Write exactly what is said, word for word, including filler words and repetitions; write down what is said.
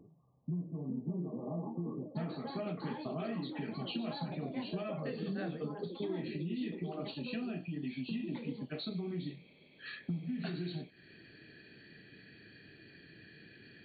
Ça, ça, après le travail, et puis attention, à cinq heures du soir, tout est fini, et puis on lâche les chiens, et puis il y a les vigiles, et puis il n'y a plus personne dans l'usine. Donc lui, il faisait son